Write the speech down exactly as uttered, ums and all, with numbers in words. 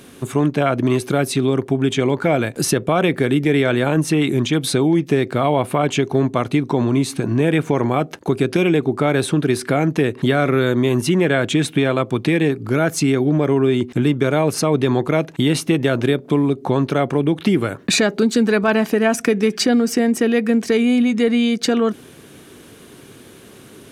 în fruntea administrațiilor publice locale. Se pare că liderii alianței încep să uite că au a face cu un partid comunist nereformat, cochetările cu care sunt riscante, iar menținerea acestuia la putere, grație umărului liberal sau democrat, este de-a dreptul contraproductivă. Și atunci întrebarea ferească, de ce nu se înțeleg între ei liderii celor